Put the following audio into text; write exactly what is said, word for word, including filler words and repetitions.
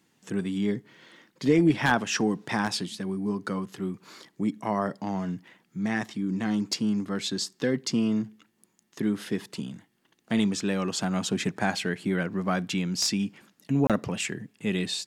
through the year. Today we have a short passage that we will go through. We are on Matthew nineteen, verses thirteen through fifteen. My name is Leo Lozano, Associate Pastor here at Revive G M C, and what a pleasure it is